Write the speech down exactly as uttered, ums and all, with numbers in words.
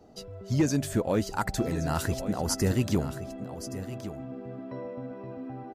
Hier sind für euch aktuelle Nachrichten aus der Region.